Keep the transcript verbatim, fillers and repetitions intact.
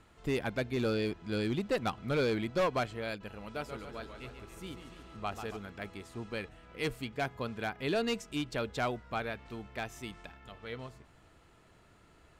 ¿Este ataque lo, de, lo debilita? No, no lo debilitó. Va a llegar al terremotazo, lo cual este sí va a ser un ataque súper eficaz contra el Onix. Y chau chau para tu casita. Nos vemos.